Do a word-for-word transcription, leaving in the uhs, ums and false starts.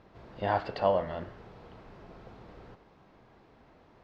You have to tell her, man.